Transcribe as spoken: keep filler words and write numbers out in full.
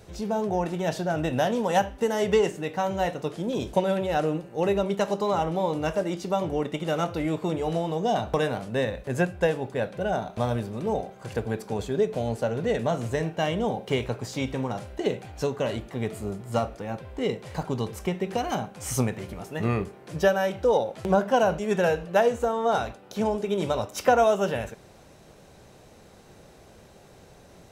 一番合理的な手段で何もやってないベースで考えた時に、この世にある俺が見たことのあるものの中で一番合理的だなというふうに思うのがこれなんで、絶対僕やったら学びズムの夏季特別講習でコンサルでまず全体の計画敷いてもらって、そこからいっかげつざっとやって角度つけてから進めていきますね、うん、じゃないと今から言うたらだいさんは基本的に今のは力技じゃないですか。